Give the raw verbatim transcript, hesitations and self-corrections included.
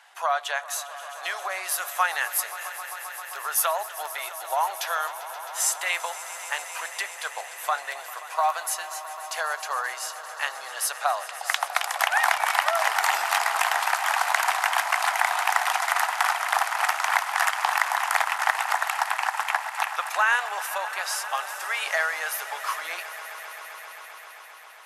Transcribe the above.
projects, new ways of financing. The result will be long-term, stable, and predictable funding for provinces, territories, and municipalities. The plan will focus on three areas that will create